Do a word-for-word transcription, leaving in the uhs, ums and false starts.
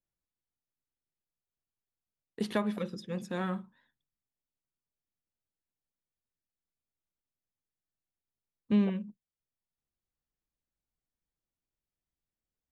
Ich glaube, ich weiß, was du meinst, ja. Mhm.